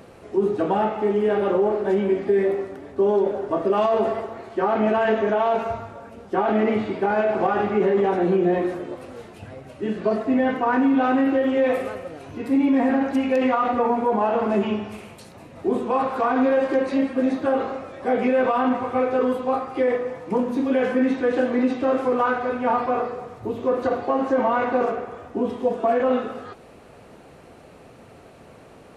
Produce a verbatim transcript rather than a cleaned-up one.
उस जमात के लिए अगर वोट नहीं मिलते तो बतलाओ क्या मेरा एतराज, क्या मेरी शिकायत वाजिबी है या नहीं है। इस बस्ती में पानी लाने के लिए कितनी मेहनत की गई आप लोगों को मालूम नहीं। उस वक्त कांग्रेस के चीफ मिनिस्टर का गिरेबान पकड़कर उस वक्त के म्युनिसिपल एडमिनिस्ट्रेशन मिनिस्टर को लाकर यहाँ पर उसको चप्पल से मारकर उसको पैदल